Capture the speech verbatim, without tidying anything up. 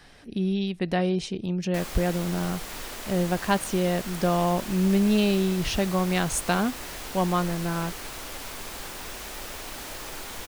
i wydaje się im, że jak pojadą na wakacje do mniejszego miasta, łamane na